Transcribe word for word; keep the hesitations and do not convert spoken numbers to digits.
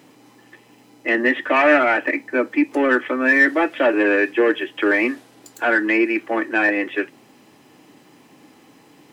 In this car, I think uh, people are familiar about side of the George's terrain, one hundred eighty point nine inches